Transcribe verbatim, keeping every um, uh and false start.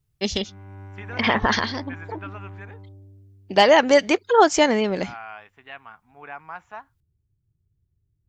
¿Sí te lo digo? ¿Necesitas las opciones? Dale, dame- dime las opciones, dímele. Ah, se llama Muramasa,